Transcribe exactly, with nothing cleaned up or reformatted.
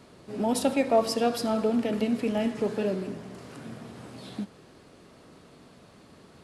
Most of your cough syrups now don't contain phenylpropyramine.